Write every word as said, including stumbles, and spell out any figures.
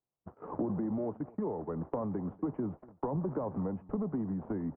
would be more secure when funding switches from the government to the B B C.